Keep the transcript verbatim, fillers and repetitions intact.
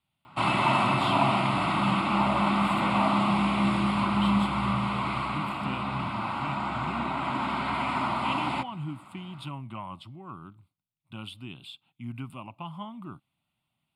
Anyone who feeds on God's Word does this. You develop a hunger.